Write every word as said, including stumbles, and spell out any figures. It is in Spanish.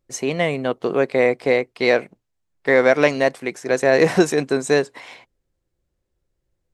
cine y no tuve que, que, que, que verla en Netflix, gracias a Dios. Entonces,